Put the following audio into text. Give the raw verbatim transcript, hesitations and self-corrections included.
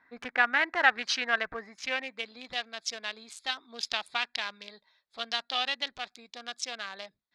Politicamente era vicino alle posizioni del leader nazionalista Mustafa Kamil, fondatore del Partito Nazionale.